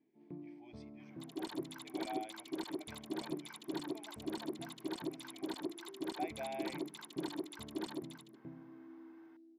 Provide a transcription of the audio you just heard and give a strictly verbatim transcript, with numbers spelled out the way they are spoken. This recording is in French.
Il faut aussi des jeux. Et voilà, et moi je ne sais pas du tout parler de jeux. Je commence à prendre un petit peu de passion. Bye bye.